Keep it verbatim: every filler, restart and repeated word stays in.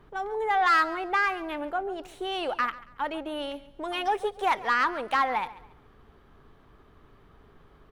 แล้วมึงจะล้างไม่ได้ยังไงมันก็มีที่อยู่อะเอาดีๆมึงเองก็ขี้เกียจล้างเหมือนกันแหละ